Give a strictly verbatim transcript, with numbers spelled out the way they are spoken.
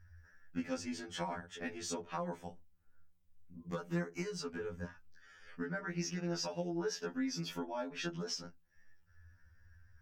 because he's in charge and he's so powerful. But there is a bit of that. Remember, he's giving us a whole list of reasons for why we should listen.